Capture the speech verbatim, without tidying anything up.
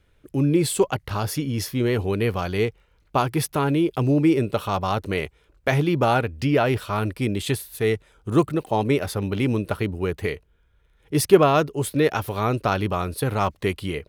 انیس سو اٹھاسی عیسوی میں ہونے والے پاکستانی عمومی انتخابات میں پہلی بار ڈی آئی خان کی نشست سے رکن قومی اسمبلی منتخب ہوئے تھے۔ اس کے بعد اس نے افغان طالبان سے رابطے کیے۔